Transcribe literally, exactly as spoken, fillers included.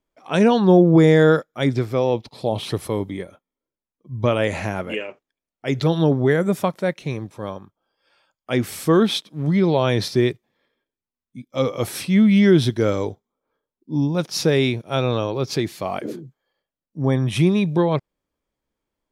I don't know where I developed claustrophobia, but I have it. Yeah. I don't know where the fuck that came from. I first realized it a, a few years ago. Let's say, I don't know, let's say five. When Jeannie brought